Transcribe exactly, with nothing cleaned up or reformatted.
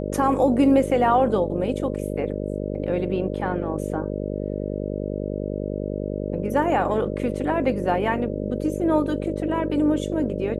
Tam o gün mesela orada olmayı çok isterim. Hani öyle bir imkan olsa. Güzel ya, o kültürler de güzel. Yani Budizmin olduğu kültürler benim hoşuma gidiyor.